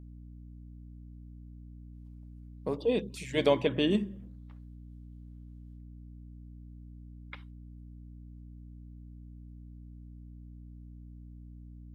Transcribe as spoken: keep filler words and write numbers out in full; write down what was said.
Ok, tu jouais dans quel pays?